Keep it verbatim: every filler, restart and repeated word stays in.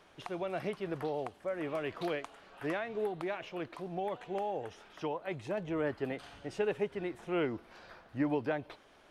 Especially when they're hitting the ball very, very quick, the angle will be actually cl more closed. So exaggerating it, instead of hitting it through, you will then